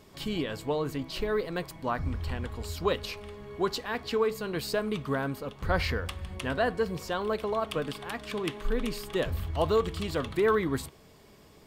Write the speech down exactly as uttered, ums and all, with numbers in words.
key as well as a Cherry M X Black mechanical switch, which actuates under seventy grams of pressure. Now that doesn't sound like a lot, but it's actually pretty stiff, although the keys are very responsive.